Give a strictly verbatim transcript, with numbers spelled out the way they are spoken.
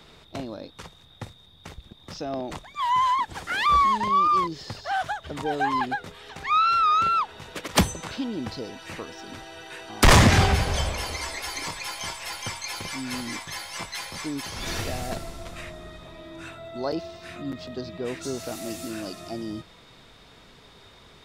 Anyway, so he is a very opinionative person. Um, he thinks that life you should just go through without making like any